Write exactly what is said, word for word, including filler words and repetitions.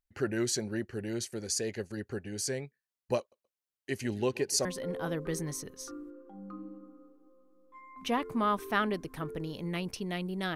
produce and reproduce for the sake of reproducing. But if you look at some in other businesses. Jack Ma founded the company in nineteen ninety-nine.